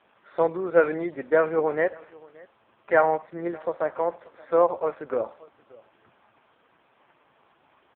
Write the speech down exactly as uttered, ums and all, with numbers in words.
cent douze avenue des Bergeronnettes, quarante mille cent cinquante Sort-Hossegor.